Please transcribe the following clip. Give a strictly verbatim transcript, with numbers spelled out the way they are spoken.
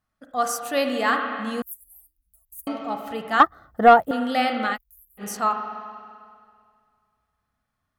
Australia, New Zealand, दक्षिण Africa र इङ्ल्यान्डमा खेलिन्छ।